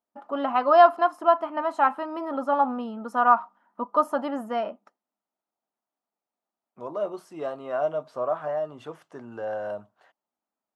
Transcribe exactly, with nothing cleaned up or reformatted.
كل حاجة، وهي في نفس الوقت احنا مش عارفين مين اللي ظلم مين بصراحة في القصة دي بالذات. والله بُصّي، يعني أنا بصراحة يعني شُفت ال